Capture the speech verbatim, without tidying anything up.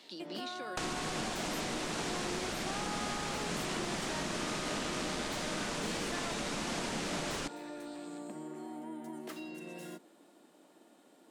Be sure to